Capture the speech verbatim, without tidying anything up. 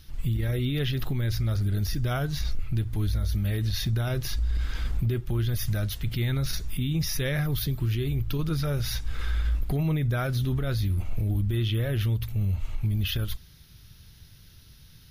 E aí a gente começa nas grandes cidades, depois nas médias cidades, depois nas cidades pequenas e encerra o cinco G em todas as comunidades do Brasil. O I B G E, junto com o Ministério